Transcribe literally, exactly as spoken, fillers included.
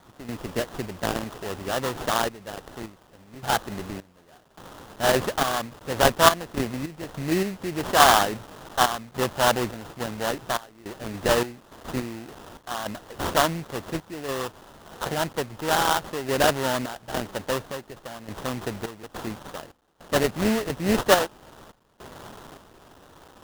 proceeding to get to the bank or the other side of that creek, and you happen to be in the way. As, um, because I promise you, if you just move to the side, um, they're probably going to swim right by you and go to um, some particular clump of grass or whatever on that bank that they're focused on in terms of their retreat site. But if you if you start